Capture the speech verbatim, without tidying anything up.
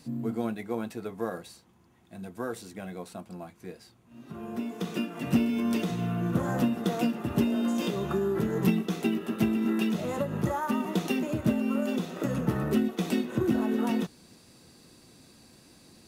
we're going to go into the verse, and the verse is going to go something like this.